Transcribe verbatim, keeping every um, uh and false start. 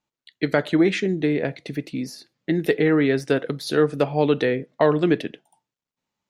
Evacuation day activities in the areas that observe the holiday are limited.